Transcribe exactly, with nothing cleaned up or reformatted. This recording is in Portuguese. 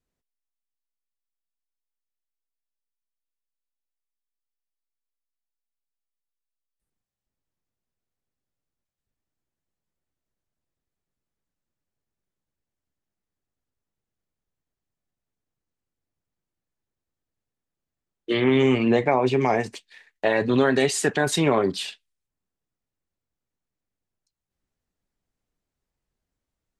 Hum, legal demais. É, do Nordeste você pensa em onde?